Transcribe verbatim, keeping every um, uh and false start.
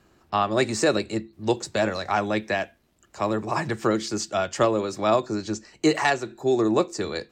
Um, and like you said, like it looks better. Like I like that colorblind approach to uh, Trello as well, because it just it has a cooler look to it.